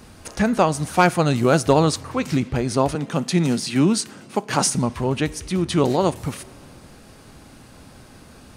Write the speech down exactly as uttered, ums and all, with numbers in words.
ten thousand five hundred U S dollars quickly pays off in continuous use for customer projects due to a lot of performance